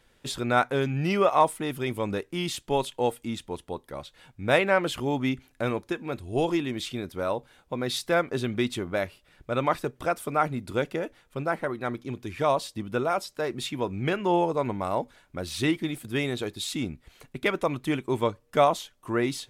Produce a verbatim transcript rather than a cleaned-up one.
Luisteren naar een nieuwe aflevering van de eSports of eSports podcast. Mijn naam is Roby en op dit moment horen jullie misschien het wel, want mijn stem is een beetje weg. Maar dat mag de pret vandaag niet drukken. Vandaag heb ik namelijk iemand te gast die we de laatste tijd misschien wat minder horen dan normaal, maar zeker niet verdwenen is uit de scene. Ik heb het dan natuurlijk over Cas Craze